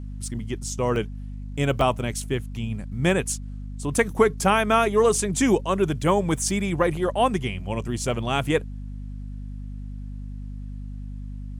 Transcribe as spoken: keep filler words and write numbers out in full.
It's going to be getting started in about the next fifteen minutes. So we'll take a quick timeout. You're listening to Under the Dome with C D right here on the Game, one oh three point seven Lafayette.